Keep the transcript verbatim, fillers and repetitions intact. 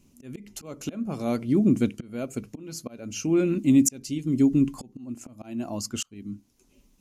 Der Viktor-Klemperer-Jugendwettbewerb wird bundesweit an Schulen, Initiativen, Jugendgruppen und Vereine ausgeschrieben.